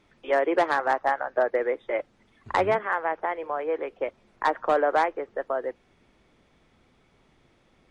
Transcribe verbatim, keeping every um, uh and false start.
یاری به هموطنان داده بشه. اگر هموطنی مایله که از کالابگ استفاده